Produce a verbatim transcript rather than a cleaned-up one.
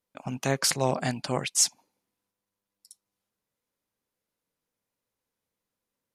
on tax law and torts.